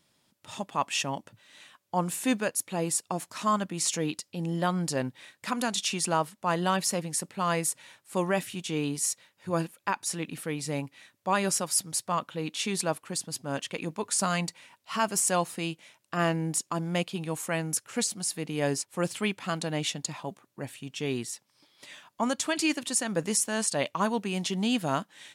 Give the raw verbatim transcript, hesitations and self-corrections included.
pop-up shop on Fubert's Place off Carnaby Street in London. Come down to choose love, buy life-saving supplies for refugees who are absolutely freezing. Buy yourself some sparkly Choose Love Christmas merch. Get your book signed, have a selfie, and I'm making your friends Christmas videos for a three pounds donation to help refugees. On the twentieth of December, this Thursday, I will be in Geneva